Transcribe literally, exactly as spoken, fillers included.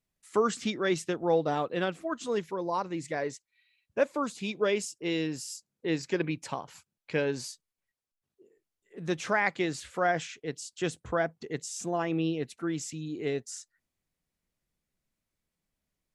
first heat race that rolled out. And unfortunately for a lot of these guys, that first heat race is, is going to be tough because the track is fresh. It's just prepped. It's slimy. It's greasy. It's,